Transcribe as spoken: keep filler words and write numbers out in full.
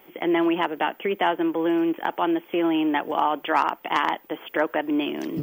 and then we have about three thousand balloons up on the ceiling that will all drop at the stroke of noon.